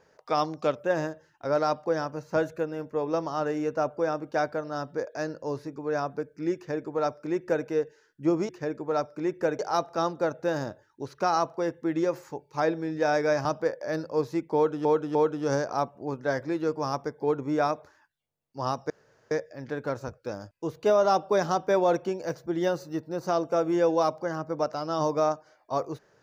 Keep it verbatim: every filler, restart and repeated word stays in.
काम करते हैं। अगर आपको यहाँ पे सर्च करने में प्रॉब्लम आ रही है तो आपको यहाँ पे क्या करना है, यहाँ पे एन ओ सी के ऊपर यहाँ पे क्लिक हेयर के ऊपर आप क्लिक करके जो भी हेयर के ऊपर आप क्लिक करके आप काम करते हैं उसका आपको एक पीडीएफ फाइल मिल जाएगा। यहाँ पे N O C code code code जो है आप उस डायरेक्टली जो है वहाँ पे कोड भी आप वहाँ पे एंटर कर सकते हैं। उसके बाद आपको यहाँ पे वर्किंग एक्सपीरियंस जितने साल का भी है वो आपको यहाँ पे बताना होगा और उस